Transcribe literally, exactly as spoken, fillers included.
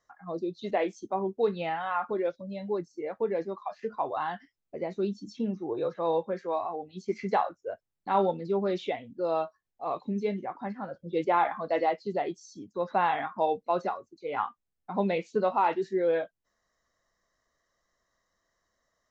然后就聚在一起，包括过年啊，或者逢年过节，或者就考试考完，大家说一起庆祝，有时候会说啊，我们一起吃饺子，然后我们就会选一个呃空间比较宽敞的同学家，然后大家聚在一起做饭，然后包饺子这样。然后每次的话就是